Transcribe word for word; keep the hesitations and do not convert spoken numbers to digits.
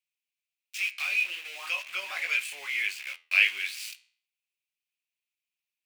See, I, go, go back about four years ago, I was